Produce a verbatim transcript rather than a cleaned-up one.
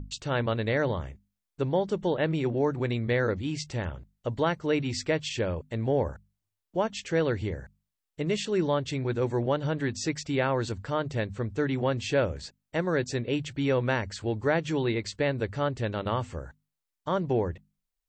time on an airline. The multiple Emmy Award-winning Mayor of Easttown, a Black Lady sketch show, and more. Watch trailer here. Initially launching with over one hundred sixty hours of content from thirty-one shows, Emirates and H B O Max will gradually expand the content on offer. On board.